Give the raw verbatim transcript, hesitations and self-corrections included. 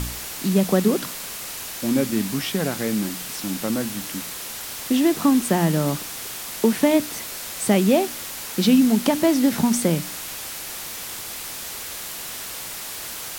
Il y a quoi d'autre? On a des bouchées à la reine qui sont pas mal du tout. Je vais prendre ça alors. Au fait, ça y est, j'ai eu mon CAPES de français.